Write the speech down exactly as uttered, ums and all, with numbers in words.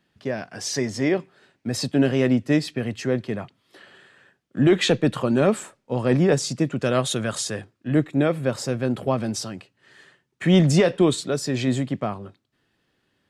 à, à saisir, mais c'est une réalité spirituelle qui est là. Luc chapitre neuf, Aurélie a cité tout à l'heure ce verset. Luc neuf, versets vingt-trois à vingt-cinq. Puis il dit à tous, là c'est Jésus qui parle,